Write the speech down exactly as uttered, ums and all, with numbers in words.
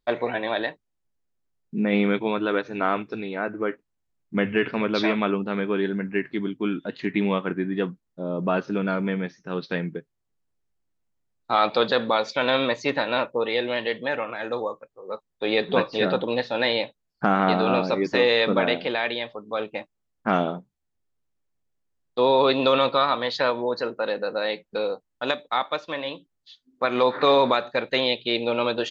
कल पुराने वाले। नहीं, मेरे को मतलब ऐसे नाम तो नहीं याद, बट मैड्रिड का मतलब ये अच्छा। मालूम था मेरे को, रियल मैड्रिड की बिल्कुल अच्छी टीम हुआ करती थी जब अ, बार्सिलोना में मेसी था उस टाइम पे। हाँ तो जब बार्सिलोना में मेसी था ना तो रियल मैड्रिड में रोनाल्डो हुआ करता था, तो ये तो ये अच्छा। तो तुमने सुना ही है। हाँ हाँ ये दोनों हाँ हाँ, ये सबसे तो सुना बड़े है। खिलाड़ी हैं फुटबॉल के। हाँ तो इन दोनों का हमेशा वो चलता रहता था, एक मतलब आपस में नहीं, पर लोग तो बात करते ही हैं कि इन दोनों में